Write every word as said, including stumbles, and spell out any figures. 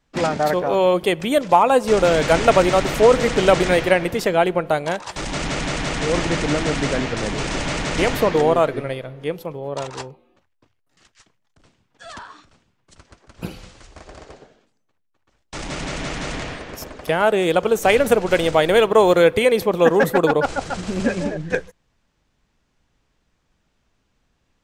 Okay PN பாலாஜியோட கன்ல பார்த்தீங்கன்னா அது four grip இல்லை அப்படின்னு நினைக்கிறேன். நிதிஷை காலி பண்ணிட்டாங்க. ஃபோர் கிரிப் இல்லாமல் எப்படி காலி பண்ணாரு? கேம் சவுண்ட் ஓவராக இருக்குன்னு நினைக்கிறேன். கேம் சவுண்ட் ஓவராக இருக்கும். யாரு எல்லா பேரும் சைலன்சர் போட்டாடிங்கப்பா. இனிமேல் ப்ரோ ஒரு டிஎன் ஸ்போர்ட்ஸ்ல ரூல்ஸ் போடு ப்ரோ.